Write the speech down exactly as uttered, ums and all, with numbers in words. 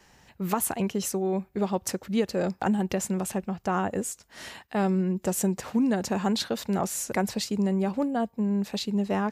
was eigentlich so überhaupt zirkulierte, anhand dessen, was halt noch da ist. Ähm, das sind hunderte Handschriften aus ganz verschiedenen Jahrhunderten, verschiedene Werke.